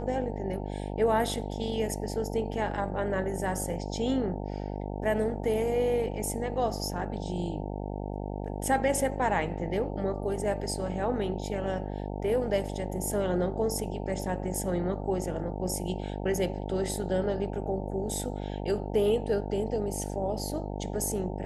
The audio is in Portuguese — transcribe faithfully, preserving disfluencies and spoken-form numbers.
dela, entendeu? Eu acho que as pessoas têm que a, a, analisar certinho pra não ter esse negócio, sabe? De saber separar, entendeu? Uma coisa é a pessoa realmente ela ter um déficit de atenção, ela não conseguir prestar atenção em uma coisa, ela não conseguir, por exemplo, estou estudando ali para o concurso, eu tento, eu tento, eu me esforço, tipo assim,